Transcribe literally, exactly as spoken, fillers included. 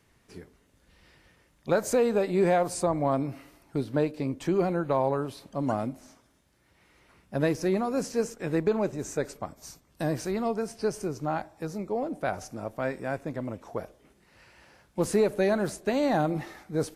you. Let's say that you have someone who's making two hundred dollars a month, and they say, you know, this just, they've been with you six months. And they say, you know, this just is not, isn't going fast enough. I, I think I'm going to quit. Well, see, if they understand this